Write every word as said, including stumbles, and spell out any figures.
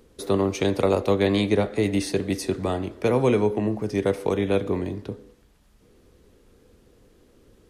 Questo non c'entra la toga nigra e i disservizi urbani, però volevo comunque tirar fuori l'argomento.